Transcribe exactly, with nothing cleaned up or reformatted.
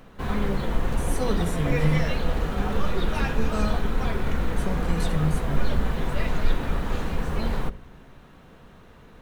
そうですよね。そこが尊敬してますね。